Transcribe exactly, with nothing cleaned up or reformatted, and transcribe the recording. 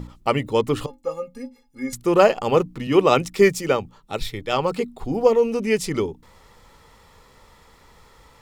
আমি গত সপ্তাহান্তে রেস্তোরাঁয় আমার প্রিয় লাঞ্চ খেয়েছিলাম আর সেটা আমাকে খুব আনন্দ দিয়েছিল।